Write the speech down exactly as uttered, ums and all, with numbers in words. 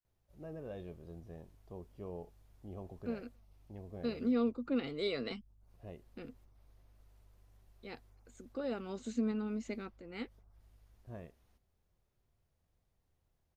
なんなら大丈夫、全然。東京、日本国内。うん。日本国内でうん。いい。日本国内でいいよね。はい。うん。いや、すっごいあの、おすすめのお店があってね。はい。